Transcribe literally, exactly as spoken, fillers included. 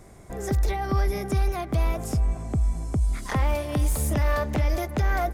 Завтра будет день опять, а весна пролетает.